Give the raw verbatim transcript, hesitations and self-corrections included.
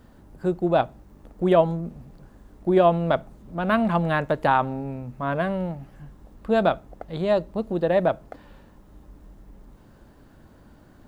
คือกูแบบกูยอมกูยอมแบบมานั่งทำงานประจำมานั่งเพื่อแบบไอ้เหี้ยเพื่อกูจะได้แบบ